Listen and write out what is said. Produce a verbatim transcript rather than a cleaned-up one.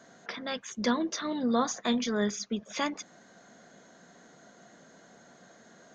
Connects downtown Los Angeles with Santa